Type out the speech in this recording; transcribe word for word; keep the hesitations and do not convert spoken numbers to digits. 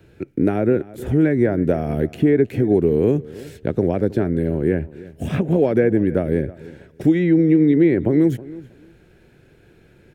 나를 설레게 한다. 키에르케고르. 약간 와닿지 않네요. 예, 확확 와닿아야 됩니다. 예. 구이육육 님이 박명수